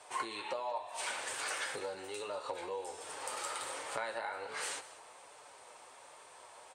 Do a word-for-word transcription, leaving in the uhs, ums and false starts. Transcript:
kỳ to gần như là khổng lồ. Hai tháng